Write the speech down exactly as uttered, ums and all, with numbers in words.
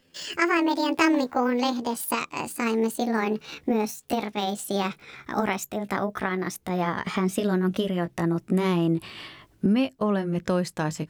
Avainmedian tammikuun lehdessä saimme silloin myös terveisiä Orestilta Ukrainasta ja hän silloin on kirjoittanut näin. Me olemme toistaiseksi